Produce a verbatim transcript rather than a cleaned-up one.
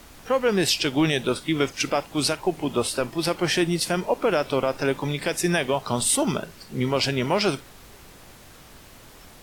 Problem jest szczególnie dotkliwy w przypadku zakupu dostępu za pośrednictwem operatora telekomunikacyjnego. Konsument, mimo że nie może